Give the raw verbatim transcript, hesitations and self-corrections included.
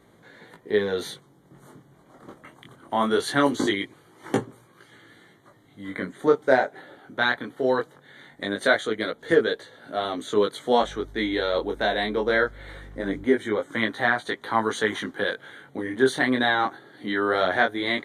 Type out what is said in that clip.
is on this helm seat, you can flip that back and forth, and it's actually going to pivot um, so it's flush with the uh, with that angle there, and it gives you a fantastic conversation pit when you're just hanging out. You uh, have the anchor